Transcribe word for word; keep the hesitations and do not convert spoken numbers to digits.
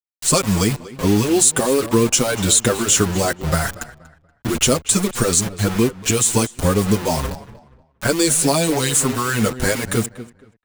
Suddenly, a little scarlet roachide discovers her black back, which up to the present had looked just like part of the bottle, and they fly away from her in a panic of